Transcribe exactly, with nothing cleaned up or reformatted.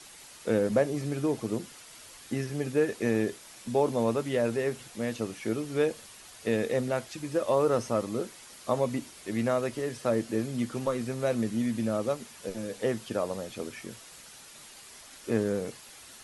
Ee, ben İzmir'de okudum. İzmir'de e, Bornova'da bir yerde ev tutmaya çalışıyoruz ve e, emlakçı bize ağır hasarlı ama bi- binadaki ev sahiplerinin yıkıma izin vermediği bir binadan e, ev kiralamaya çalışıyor. Ee,